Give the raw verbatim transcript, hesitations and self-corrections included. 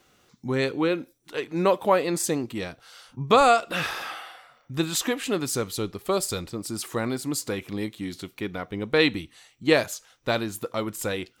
We're we're not quite in sync yet. But the description of this episode, the first sentence, is Fran is mistakenly accused of kidnapping a baby. Yes, that is, the, I would say,